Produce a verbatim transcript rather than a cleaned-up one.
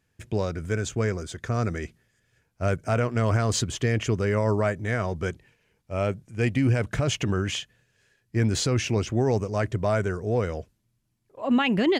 Blood of Venezuela's economy. Uh, I don't know how substantial they are right now, but uh, they do have customers in the socialist world that like to buy their oil. Oh, my goodness.